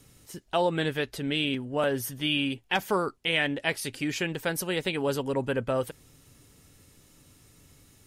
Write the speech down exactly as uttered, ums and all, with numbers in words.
element of it to me was the effort and execution defensively. I think it was a little bit of both.